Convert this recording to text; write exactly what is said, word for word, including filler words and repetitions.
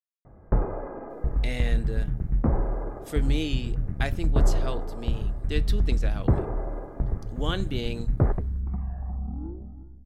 And uh, for me, I think what's helped me, there are two things that helped me. One being